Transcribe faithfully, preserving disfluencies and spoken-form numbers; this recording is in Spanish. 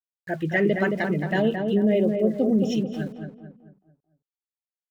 capital departamental y un aeropuerto municipal.